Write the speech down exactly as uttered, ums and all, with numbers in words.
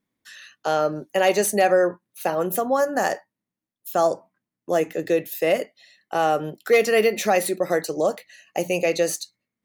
Um, and I just never found someone that felt like a good fit. Um, granted, I didn't try super hard to look. I think I just